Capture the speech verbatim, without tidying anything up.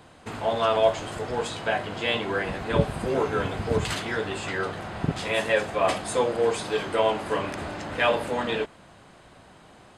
online auctions for horses back in January and have held four during the course of the year this year, and have uh, sold horses that have gone from California to